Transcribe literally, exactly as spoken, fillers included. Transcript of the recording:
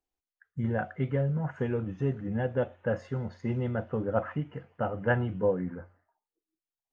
Il a également fait l'objet d'une adaptation cinématographique par Danny Boyle.